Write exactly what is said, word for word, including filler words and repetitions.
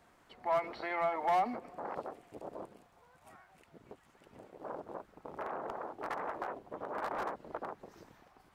one zero one.